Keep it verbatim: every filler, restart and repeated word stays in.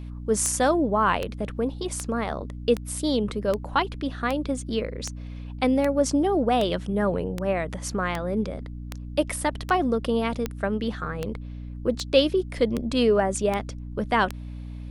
was so wide that when he smiled, it seemed to go quite behind his ears, and there was no way of knowing where the smile ended, except by looking at it from behind, which Davy couldn't do as yet without